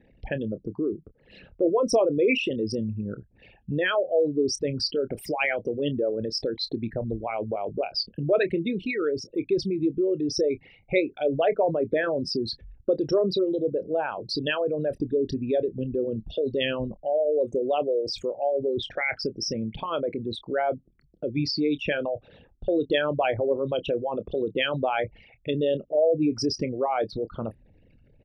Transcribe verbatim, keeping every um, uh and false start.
independent of the group. But once automation is in here, now all of those things start to fly out the window and it starts to become the wild, wild west. And what I can do here is it gives me the ability to say, hey, I like all my balances, but the drums are a little bit loud. So now I don't have to go to the edit window and pull down all of the levels for all those tracks at the same time. I can just grab a V C A channel, pull it down by however much I want to pull it down by, and then all the existing rides will kind of